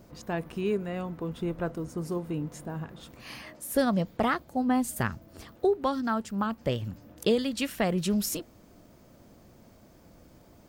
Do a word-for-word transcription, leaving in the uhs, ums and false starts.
Está aqui, né? Um bom dia para todos os ouvintes da rádio. Sâmia, para começar, o burnout materno, ele difere de um simples